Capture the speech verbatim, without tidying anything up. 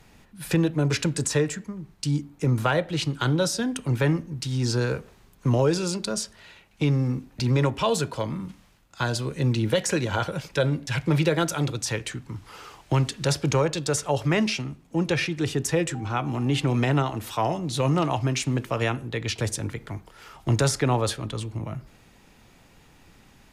findet man bestimmte Zelltypen, die im Weiblichen anders sind. Und wenn diese Mäuse sind das, in die Menopause kommen, also in die Wechseljahre, dann hat man wieder ganz andere Zelltypen. Und das bedeutet, dass auch Menschen unterschiedliche Zelltypen haben und nicht nur Männer und Frauen, sondern auch Menschen mit Varianten der Geschlechtsentwicklung. Und das ist genau, was wir untersuchen wollen.